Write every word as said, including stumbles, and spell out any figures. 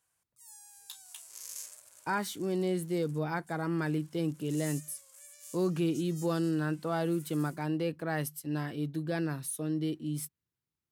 Ash Wednesday bụ akara mmalite nke Lent, oge ibu ọnụ na ntụgharị uche maka Ndị Kraịst na-eduga na Sọnde Ista.